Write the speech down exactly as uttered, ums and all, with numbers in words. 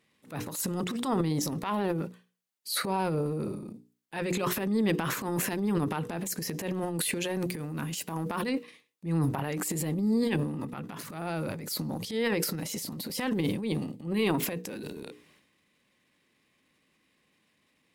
pas forcément tout le temps, mais ils en parlent soit euh, avec leur famille, mais parfois en famille, on n'en parle pas parce que c'est tellement anxiogène qu'on n'arrive pas à en parler, mais on en parle avec ses amis, on en parle parfois avec son banquier, avec son assistante sociale, mais oui, on, on est en fait... Euh,